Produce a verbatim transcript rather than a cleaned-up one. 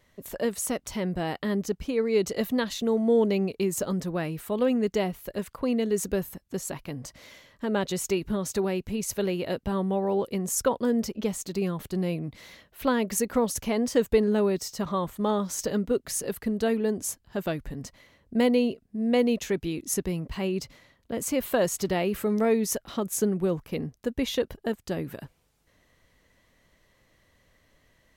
of September, and a period of national mourning is underway following the death of Queen Elizabeth the Second. Her Majesty passed away peacefully at Balmoral in Scotland yesterday afternoon. Flags across Kent have been lowered to half-mast and books of condolence have opened. Many, many tributes are being paid. Let's hear first today from Rose Hudson Wilkin, the Bishop of Dover.